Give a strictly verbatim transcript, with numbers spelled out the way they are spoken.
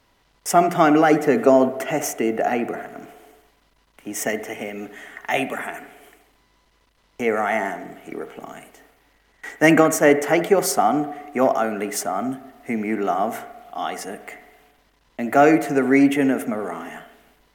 Sometime later, God tested Abraham. He said to him, "Abraham." "Here I am," he replied. Then God said, "Take your son, your only son, whom you love, Isaac, and go to the region of Moriah.